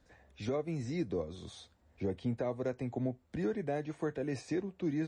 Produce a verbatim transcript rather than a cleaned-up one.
Jovens e idosos. Joaquim Távora tem como prioridade fortalecer o turismo